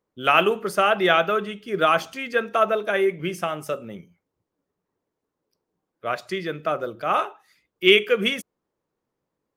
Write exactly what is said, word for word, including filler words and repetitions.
लालू प्रसाद यादव जी की राष्ट्रीय जनता दल का एक भी सांसद नहीं, राष्ट्रीय जनता दल का एक भी